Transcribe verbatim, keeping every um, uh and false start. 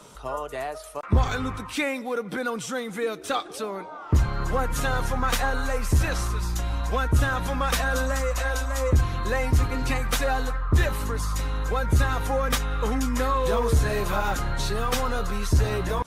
Cold as fuck. Martin Luther King would have been on Dreamville, talk to him. One time for my L A sisters. One time for my L A, L A. Lame nigga can't tell the difference. One time for a nigga who knows. Don't save her, she don't wanna be saved. Don't